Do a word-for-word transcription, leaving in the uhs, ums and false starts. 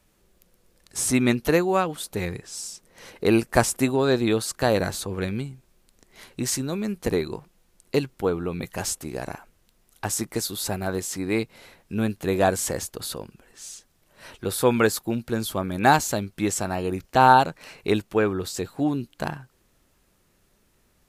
Si me entrego a ustedes, el castigo de Dios caerá sobre mí. Y si no me entrego, el pueblo me castigará. Así que Susana decide no entregarse a estos hombres. Los hombres cumplen su amenaza, empiezan a gritar, el pueblo se junta.